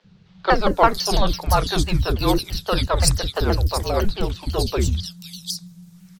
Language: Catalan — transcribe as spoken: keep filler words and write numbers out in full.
Cada part són les comarques d'interior històricament castellanoparlants i el sud del país.